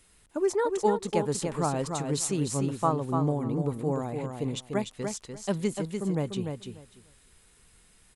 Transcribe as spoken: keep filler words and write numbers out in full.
I was not, I was altogether, not altogether surprised, surprised to receive, to receive on the following, following morning, before, before I had finished, finished breakfast, breakfast, a visit, a visit from Reggie. From Reggie.